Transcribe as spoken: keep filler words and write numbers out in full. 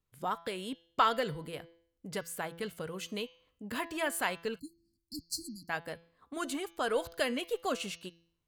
واقعی پاگل ہو گیا جب سائیکل فروش نے گھٹیا سائیکل کو اچھی بتا کر مجھے فروخت کرنے کی کوشش کی۔